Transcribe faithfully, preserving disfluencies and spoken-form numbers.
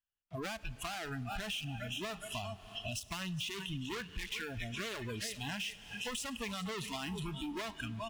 A rapid-fire impression of a drug fight, a spine-shaking word picture of a railway smash, or something on those lines would be welcome.